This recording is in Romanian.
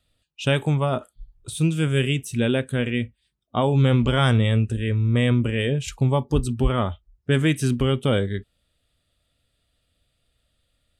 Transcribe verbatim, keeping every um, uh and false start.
Și aia cumva sunt veverițele alea care au membrane între membre și cumva pot zbura. Veverițe zburătoare, cred.